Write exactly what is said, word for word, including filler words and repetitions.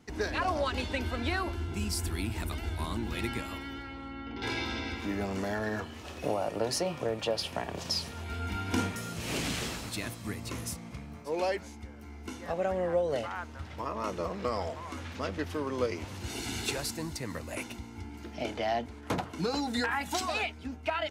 I don't want anything from you. These three have a long way to go. You gonna marry her? What, Lucy? We're just friends. Jeff Bridges. Rolade? Why would I want to Rolade? Well, I don't know. Maybe for relief. Justin Timberlake. Hey, Dad. Move your I foot! I can't! You got it!